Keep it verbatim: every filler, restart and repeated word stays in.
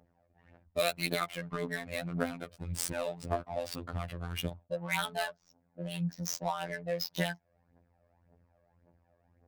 But the adoption program and the roundups themselves are also controversial. The roundups lead to slaughter. There's just